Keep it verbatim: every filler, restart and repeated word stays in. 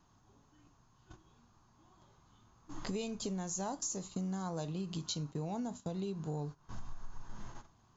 квентина загса финала лиги чемпионов волейбол